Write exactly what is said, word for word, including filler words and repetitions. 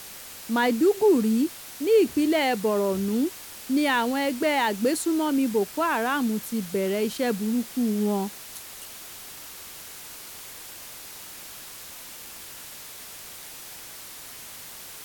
Maiduguri ní ìpínlẹ̀ Borno ni àwọn ẹgbẹ́ agbésùnmọ̀mí Boko Haram ti bẹ̀rẹ̀ iṣẹ́ burúkú wọn.